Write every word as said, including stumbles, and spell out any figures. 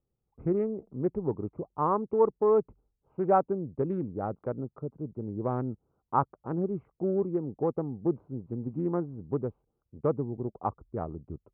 پھرِنۍ مِٹھٕ وگرٕ چھُ عام طور پٲٹھۍ سُجاتٕنۍ دٔلیٖل یاد کرنہٕ خٲطرٕ دِنہٕ یِوان، اکھ اَنہرِش کوٗر ییٚمۍ گوتم بدھ سٕنٛزِ زِنٛدگی منٛز بدھس دۄدٕ وگرُک اکھ پیالہٕ دِیُت۔